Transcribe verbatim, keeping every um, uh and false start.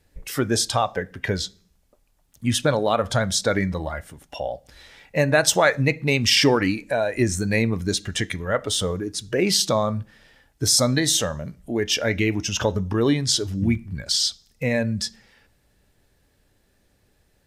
for this topic because you spent a lot of time studying the life of Paul. And that's why nicknamed Shorty uh, is the name of this particular episode. It's based on the Sunday sermon, which I gave, which was called The Brilliance of Weakness. And